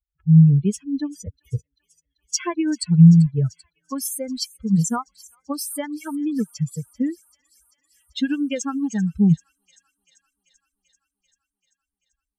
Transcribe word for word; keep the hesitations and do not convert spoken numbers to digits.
복요리 삼 종 세트, 차류 전문기업 호쌤 식품에서 호쌤 현미녹차 세트, 주름 개선 화장품